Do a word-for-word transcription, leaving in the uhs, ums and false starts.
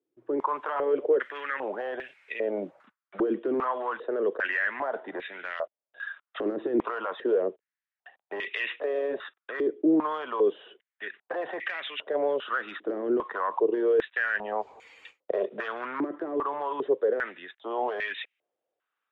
fue encontrado el cuerpo de una mujer envuelto en una bolsa en la localidad de Mártires, en la zona centro de la ciudad. Este es eh, uno de los eh, trece casos que hemos registrado en lo que va corrido este año eh, de un macabro modus operandi. Esto es